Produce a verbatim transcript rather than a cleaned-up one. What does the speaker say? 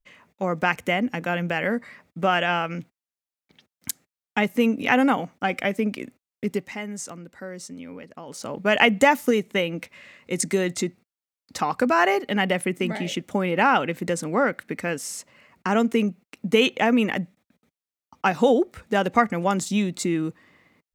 or back then. I've gotten better, but um, I think I don't know. Like I think it, it depends on the person you're with, also. But I definitely think it's good to talk about it, and I definitely think right. you should point it out if it doesn't work, because I don't think they. I mean, I, I hope the other partner wants you to